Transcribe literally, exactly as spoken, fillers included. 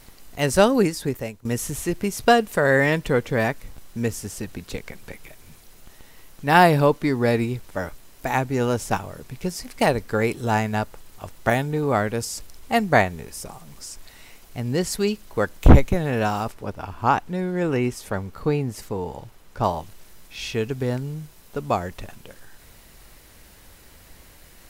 As always, we thank Mississippi Spud for our intro track, Mississippi Chicken Pickin'. Now I hope you're ready for a fabulous hour, because we've got a great lineup of brand new artists and brand new songs. And this week we're kicking it off with a hot new release from Queen's Fool called Shoulda Been the Bartender.